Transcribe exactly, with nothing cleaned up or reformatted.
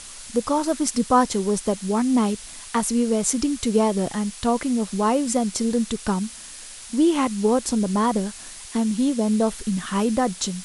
The cause of his departure was that one night, as we were sitting together and talking of wives and children to come, we had words on the matter, and he went off in high dudgeon.